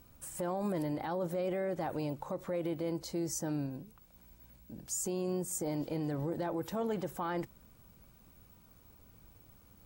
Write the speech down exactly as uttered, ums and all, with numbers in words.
film in an elevator that we incorporated into some scenes in, in the, that were totally defined.